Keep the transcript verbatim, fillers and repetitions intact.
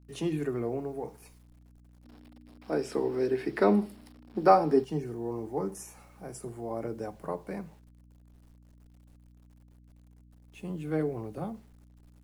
cinci virgulă unu volți. Hai să o verificăm. Da, de cinci virgulă unu volți. Hai să vă arăt de aproape. cinci V unu, da?